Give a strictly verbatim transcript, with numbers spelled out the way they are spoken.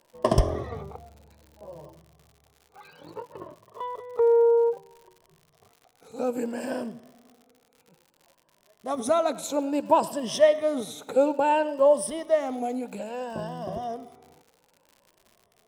Love you, man. That was Alex from the Boston Shakers. Cool band. Go see them when you can.